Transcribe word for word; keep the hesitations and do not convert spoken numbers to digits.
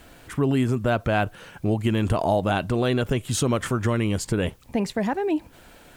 It really isn't that bad, and we'll get into all that. Delana, thank you so much for joining us today. Thanks for having me.